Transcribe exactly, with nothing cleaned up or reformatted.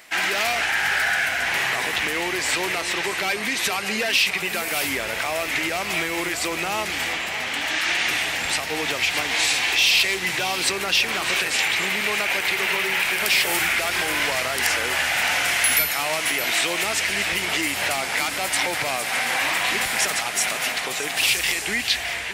ნახოთ მეორე ზონას როგორ გაივლის, ძალიან შიგნიდან გაიარა კავანდიამ მეორე ზონა. საბოლოო ჯამში მაინც შევიდა ამ ზონაში, ნახოთ ეს თული მონაკვეთი როგორ ირდება, შორიდან მოუარა ისევ. იგა კავანდიამ ზონას კლიპინგი და გადაწყობა. კლიპინგსაც აცდა თითქოს ერთი შეხედვით.